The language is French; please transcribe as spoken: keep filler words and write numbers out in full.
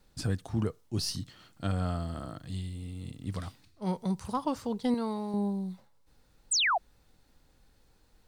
ça va être cool aussi. Euh, et, et voilà. On, on pourra refourguer nos...